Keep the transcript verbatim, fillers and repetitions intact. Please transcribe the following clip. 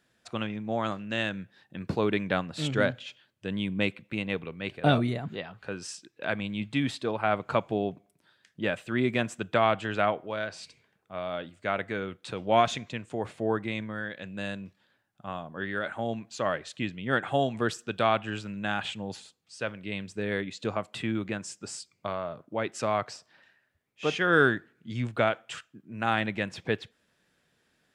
it's going to be more on them imploding down the stretch mm-hmm. than you make being able to make it. Oh, up. yeah. Yeah. Because, I mean, you do still have a couple, yeah, three against the Dodgers out west. Uh, you've got to go to Washington for a four-gamer, and then, um, or you're at home. Sorry, excuse me. You're at home versus the Dodgers and the Nationals, seven games there. You still have two against the uh, White Sox. But sure, you've got t- nine against Pittsburgh.